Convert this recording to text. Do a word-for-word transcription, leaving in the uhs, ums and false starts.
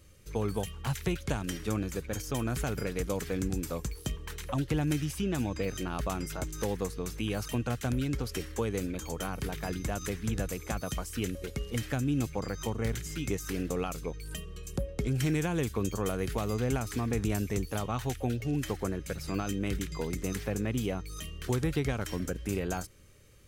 polvo afecta a millones de personas alrededor del mundo. Aunque la medicina moderna avanza todos los días con tratamientos que pueden mejorar la calidad de vida de cada paciente, el camino por recorrer sigue siendo largo. En general, el control adecuado del asma mediante el trabajo conjunto con el personal médico y de enfermería puede llegar a convertir el asma